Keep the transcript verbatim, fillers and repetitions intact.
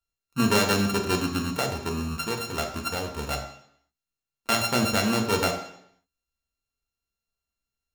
nu va avea nicio credibilitate că îi încerc să-l aplice altădată. Asta înseamnă că dacă